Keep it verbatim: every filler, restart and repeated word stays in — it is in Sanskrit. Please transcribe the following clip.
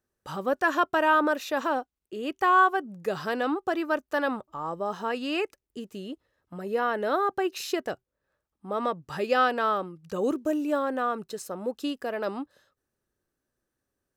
भवतः परामर्शः एतावत् गहनं परिवर्तनम् आवाहयेत् इति मया न अपैक्ष्यत। मम भयानां, दौर्बल्यानां च सम्मुखीकरणं